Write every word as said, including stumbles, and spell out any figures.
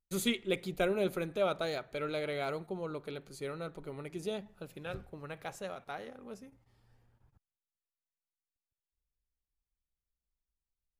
Eso sí, le quitaron el frente de batalla, pero le agregaron como lo que le pusieron al Pokémon equis y al final, como una casa de batalla, algo así.